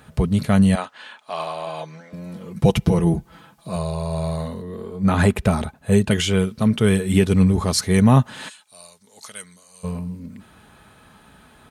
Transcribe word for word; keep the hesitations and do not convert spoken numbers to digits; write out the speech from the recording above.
podnikania, podporu na hektár. Hej, takže tamto je jednoduchá schéma. Okrem